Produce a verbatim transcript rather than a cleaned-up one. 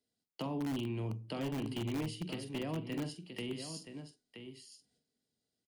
tauninud ainult inimesi, kes veavad ennast teist